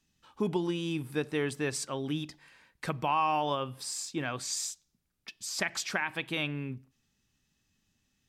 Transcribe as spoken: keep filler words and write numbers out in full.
who believe that there's this elite cabal of, you know, s- sex trafficking